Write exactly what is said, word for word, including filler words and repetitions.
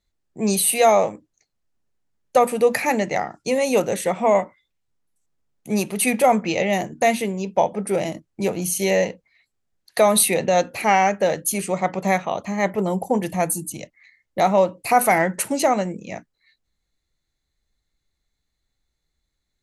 你需要到处都看着点儿，因为有的时候你不去撞别人，但是你保不准有一些刚学的，他的技术还不太好，他还不能控制他自己，然后他反而冲向了你。